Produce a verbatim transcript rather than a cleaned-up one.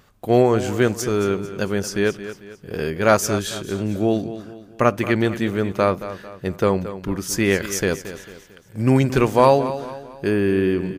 com a Juventus a, a vencer, uh, graças a um golo praticamente inventado então por C R sete. No intervalo, uh,